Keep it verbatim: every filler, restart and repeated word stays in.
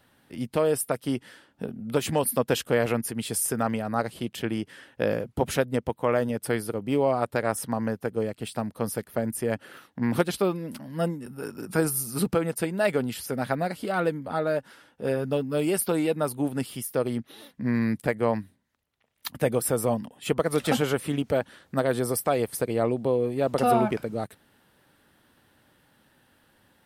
I to jest taki dość mocno też kojarzący mi się z Synami Anarchii, czyli poprzednie pokolenie coś zrobiło, a teraz mamy tego jakieś tam konsekwencje. Chociaż to, no, to jest zupełnie co innego niż w Synach Anarchii, ale, ale no, no jest to jedna z głównych historii tego tego sezonu. Się bardzo cieszę, że Filipe na razie zostaje w serialu, bo ja bardzo tak. lubię tego aktora.